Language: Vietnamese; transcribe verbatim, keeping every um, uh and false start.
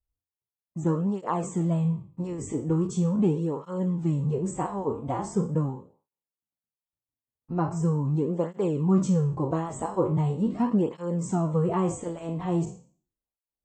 Giống như Iceland, như sự đối chiếu để hiểu hơn về những xã hội đã sụp đổ. Mặc dù những vấn đề môi trường của ba xã hội này ít khắc nghiệt hơn so với Iceland hay